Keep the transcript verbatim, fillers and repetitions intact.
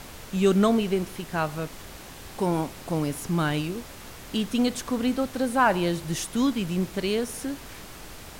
e eu não me identificava com, com esse meio e tinha descobrido outras áreas de estudo e de interesse